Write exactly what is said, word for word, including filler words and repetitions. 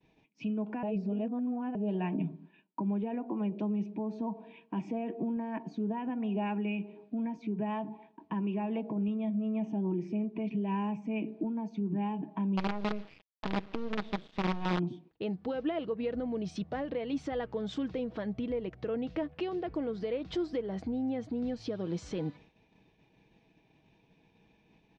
sino cada isoledo nueve del año. Como ya lo comentó mi esposo, hacer una ciudad amigable, una ciudad amigable con niñas, niñas, adolescentes, la hace una ciudad amigable para todos sus ciudadanos. En Puebla, el gobierno municipal realiza la consulta infantil electrónica ¿Qué onda con los derechos de las niñas, niños y adolescentes?